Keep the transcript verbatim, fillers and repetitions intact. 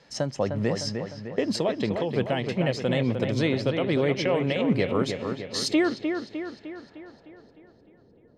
Sense like this. In selecting COVID nineteen as the name of the disease, the W H O name givers steered